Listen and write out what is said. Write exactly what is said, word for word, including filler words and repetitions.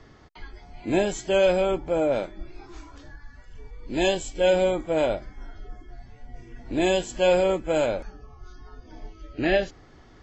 Mister Hooper! Mister Hooper! Mister Hooper! Mister